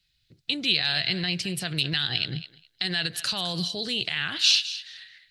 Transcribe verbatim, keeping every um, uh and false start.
India in nineteen seventy-nine, and that it's called Holy Ash.